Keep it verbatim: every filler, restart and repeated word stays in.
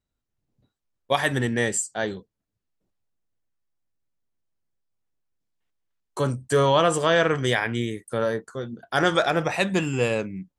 واحد من الناس، ايوه. كنت وانا صغير يعني ك... ك... انا ب... انا بحب ال...